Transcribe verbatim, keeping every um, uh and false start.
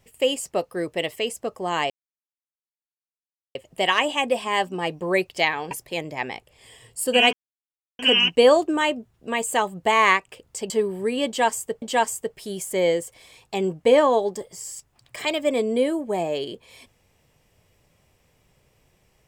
Facebook group and a Facebook Live that I had to have my breakdown this pandemic so that I could build my myself back to, to readjust the, adjust the pieces and build kind of in a new way